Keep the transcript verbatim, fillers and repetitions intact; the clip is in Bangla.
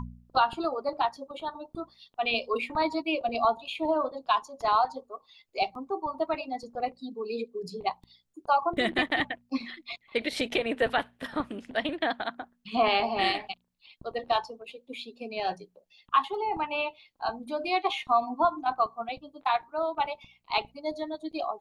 তো আসলে ওদের কাছে বসে আমি একটু মানে ওই সময় যদি মানে অদৃশ্য হয়ে ওদের কাছে যাওয়া যেত, এখন তো বলতে পারি না যে তোরা কি বলিস বুঝি না, তো তখন কিন্তু একটু একটু শিখে নিতে পারতাম, তাই না? হ্যাঁ হ্যাঁ হ্যাঁ, ওদের কাছে বসে একটু শিখে নেওয়া যেত আসলে মানে। আম, যদিও এটা সম্ভব না কখনোই, কিন্তু তারপরেও মানে একদিনের জন্য যদি